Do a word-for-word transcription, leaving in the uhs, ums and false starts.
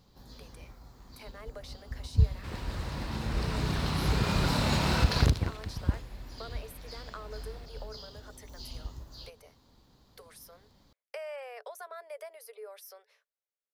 dedi. Temel başını kaşıyarak. Ağaçlar bana eskiden ağladığım bir ormanı hatırlatıyor dedi. Dursun. Ee, o zaman neden üzülüyorsun?